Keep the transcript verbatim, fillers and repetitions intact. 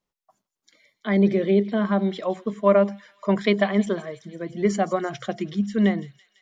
Einige Redner haben mich aufgefordert, konkrete Einzelheiten über die Lissabonner Strategie zu nennen.